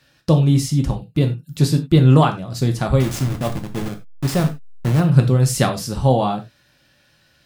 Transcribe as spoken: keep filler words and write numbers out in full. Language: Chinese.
动力系统变就是变乱了，所以才会心理道德的辩论。不像很像很多人小时候啊，